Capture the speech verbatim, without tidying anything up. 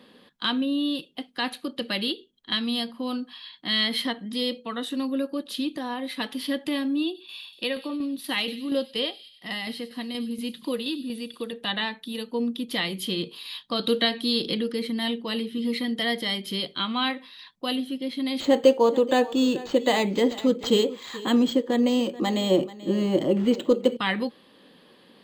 আমি এক কাজ করতে পারি। আমি এখন আহ, সাথ- যে পড়াশোনাগুলো করছি তার সাথে সাথে আমি এরকম সাইটগুলোতে সেখানে ভিজিট করি। ভিজিট করে তারা কীরকম কি চাইছে, কতটা কি এডুকেশনাল কোয়ালিফিকেশন তারা চাইছে, আমার কোয়ালিফিকেশনের সাথে কতটা কি সেটা অ্যাডজাস্ট হচ্ছে, আমি সেখানে মানে এক্সিস্ট করতে পারবো